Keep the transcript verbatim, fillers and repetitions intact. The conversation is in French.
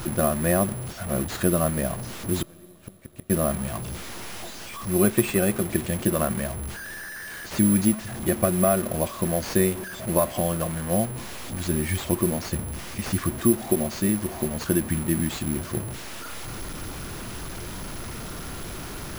Vous êtes dans la merde, vous serez dans la merde. Vous serez quelqu'un qui est dans la merde. Vous réfléchirez comme quelqu'un qui est dans la merde. Si vous vous dites, il n'y a pas de mal, on va recommencer, on va apprendre énormément, vous allez juste recommencer. Et s'il faut tout recommencer, vous recommencerez depuis le début s'il le faut.